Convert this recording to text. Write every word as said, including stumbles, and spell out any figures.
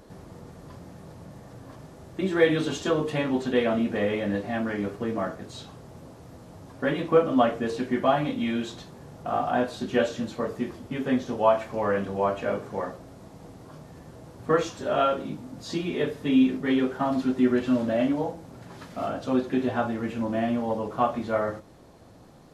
These radios are still obtainable today on eBay and at ham radio flea markets. For any equipment like this, if you're buying it used, uh, I have suggestions for a few things to watch for and to watch out for. First, uh, see if the radio comes with the original manual. Uh, it's always good to have the original manual, although copies are